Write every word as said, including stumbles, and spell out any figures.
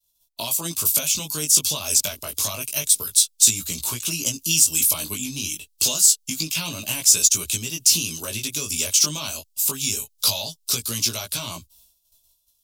Offering professional-grade supplies backed by product experts so you can quickly and easily find what you need. Plus, you can count on access to a committed team ready to go the extra mile for you. Call, click Grainger dot com,